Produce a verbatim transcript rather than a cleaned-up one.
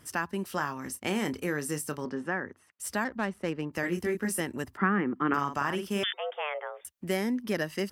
stopping flowers, and irresistible desserts. Start by saving thirty-three percent with Prime on all body care and candles. Then get a fifty